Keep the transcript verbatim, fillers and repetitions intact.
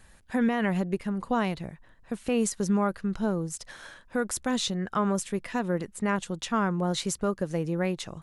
Her manner had become quieter, her face was more composed, her expression almost recovered its natural charm while she spoke of Lady Rachel.